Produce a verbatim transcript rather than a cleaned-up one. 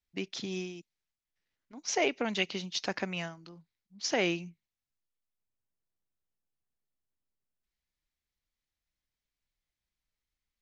De que não sei para onde é que a gente está caminhando. Não sei.